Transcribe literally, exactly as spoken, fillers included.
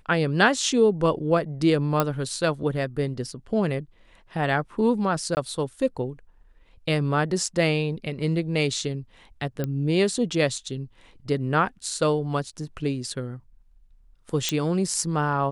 I am not sure but what dear mother herself would have been disappointed had I proved myself so fickle, and my disdain and indignation at the mere suggestion did not so much displease her, for she only smiled